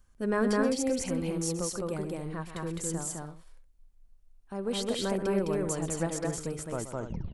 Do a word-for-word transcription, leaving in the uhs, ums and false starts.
The mountaineer's companion spoke again, half to himself. I wish that my dear ones had a resting place like